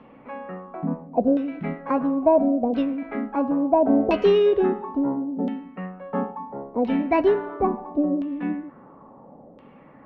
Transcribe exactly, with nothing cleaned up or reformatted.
A do, a do, ba do, ba do, a do, ba do, ba do, do, do. A do, ba do, ba do.